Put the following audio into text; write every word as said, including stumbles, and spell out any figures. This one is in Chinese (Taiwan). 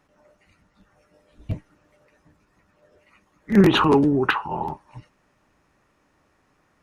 预测误差。